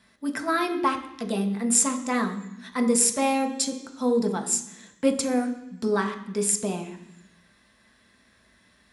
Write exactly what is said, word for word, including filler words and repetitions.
We climbed back again and sat down, and despair took hold of us, bitter, black despair.